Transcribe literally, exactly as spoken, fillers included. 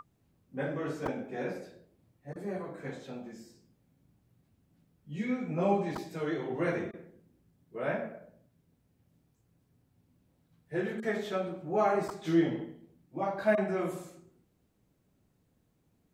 members and guests, have you ever questioned this? You know this story already, right? Have you questioned what is dream? What kind of